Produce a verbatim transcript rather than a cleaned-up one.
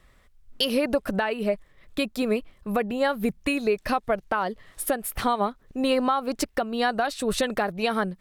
ਇਹ ਦੁਖਦਾਈ ਹੈ ਕੀ ਕਿਵੇਂ ਵੱਡੀਆਂ ਵਿੱਤੀ ਲੇਖਾ ਪੜਤਾਲ ਸੰਸਥਾਵਾਂ ਨਿਯਮਾਂ ਵਿੱਚ ਕਮੀਆਂ ਦਾ ਸ਼ੋਸ਼ਣ ਕਰਦੀਆਂ ਹਨ।